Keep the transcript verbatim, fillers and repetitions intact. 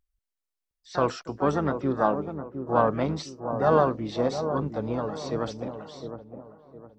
Se'l suposa natiu d'Albi, o almenys de l'Albigès on tenia les seves terres.